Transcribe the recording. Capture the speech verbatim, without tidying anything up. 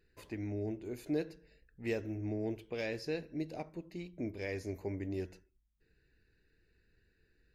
auf dem Mond öffnet, werden Mondpreise mit Apothekenpreisen kombiniert.